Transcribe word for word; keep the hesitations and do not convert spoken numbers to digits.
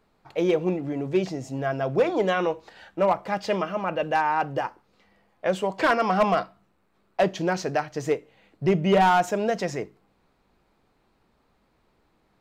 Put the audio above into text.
eye hu renovations na na we nyina no na waka che Mahama dadaada enso ka na Mahama atuna seda che se de bia sem na che se